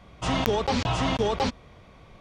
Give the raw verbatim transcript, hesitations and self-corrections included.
中国中国